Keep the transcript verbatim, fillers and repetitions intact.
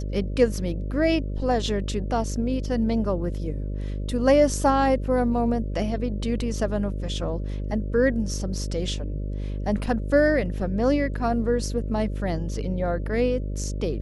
It gives me great pleasure to thus meet and mingle with you, to lay aside for a moment the heavy duties of an official and burdensome station, and confer in familiar converse with my friends in your great state.